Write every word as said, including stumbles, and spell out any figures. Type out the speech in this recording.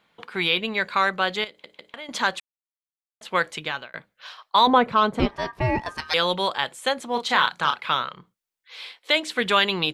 creating your card budget, get in touch. Let's work together. All my content is available at sensible chat dot com. Thanks for joining me